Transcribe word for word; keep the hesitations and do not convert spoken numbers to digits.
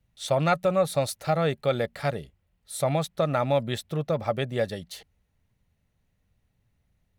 ସନାତନ ସଂସ୍ଥାର ଏକ ଲେଖାରେ ସମସ୍ତ ନାମ ବିସ୍ତୃତ ଭାବେ ଦିଆଯାଇଛି ।